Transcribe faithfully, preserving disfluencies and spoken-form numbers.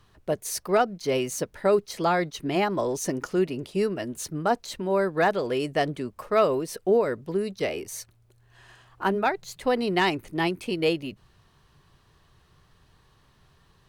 But scrub jays approach large mammals, including humans, much more readily than do crows or blue jays. On March twenty-ninth, nineteen eighty,